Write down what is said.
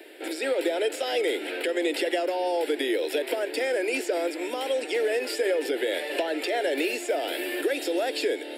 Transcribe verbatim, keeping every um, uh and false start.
Zero down at signing. Come in and check out all the deals at Fontana Nissan's Model Year-End Sales Event. Fontana Nissan. Great selection.